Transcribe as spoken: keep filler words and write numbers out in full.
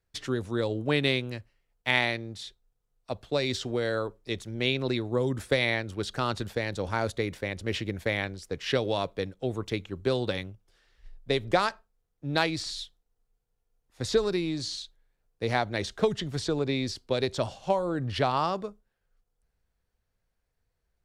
history of real winning and a place where it's mainly road fans, Wisconsin fans, Ohio State fans, Michigan fans that show up and overtake your building. They've got nice facilities. They have nice coaching facilities, but it's a hard job.